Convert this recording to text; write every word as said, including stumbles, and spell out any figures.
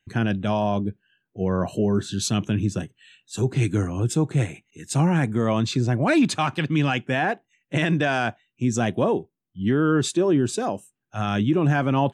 kind of dog or a horse or something. He's like, it's okay, girl. It's okay. It's all right, girl. And she's like, why are you talking to me like that? And uh, he's like, whoa, you're still yourself. Uh, you don't have an alternative